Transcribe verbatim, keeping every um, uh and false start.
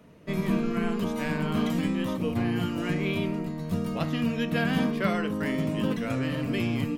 Around this town in this slow down rain, watching the time Charlie friend is driving me insane.